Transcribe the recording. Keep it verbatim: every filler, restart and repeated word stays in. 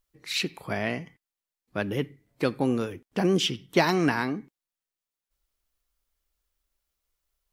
sức khỏe và để cho con người tránh sự chán nản.